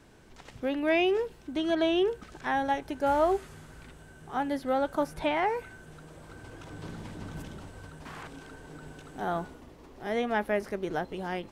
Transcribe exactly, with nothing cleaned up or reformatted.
Ring ring, ding-a-ling. I would like to go on this roller coaster. Oh, I think my friend's gonna be left behind.